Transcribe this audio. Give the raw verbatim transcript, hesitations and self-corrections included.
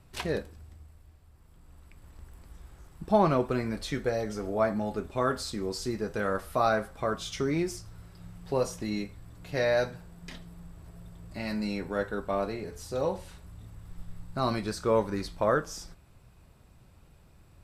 kit. Upon opening the two bags of white molded parts, you will see that there are five parts trees, plus the cab and the wrecker body itself. Now let me just go over these parts.